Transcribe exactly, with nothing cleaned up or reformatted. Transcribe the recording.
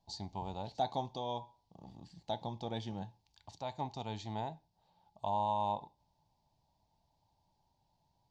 musím povedať. V takomto, v takomto režime. V takomto režime. Uh,